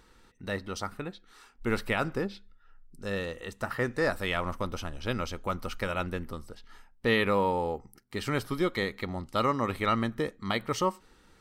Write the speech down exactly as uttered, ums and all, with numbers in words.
Dice Los Ángeles, pero es que antes eh, esta gente, hace ya unos cuantos años, ¿eh? No sé cuántos quedarán de entonces, pero que es un estudio que, que montaron originalmente Microsoft